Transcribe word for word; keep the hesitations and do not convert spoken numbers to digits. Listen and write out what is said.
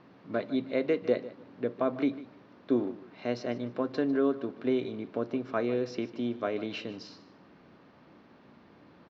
but it added that the public too has an important role to play in reporting fire safety violations.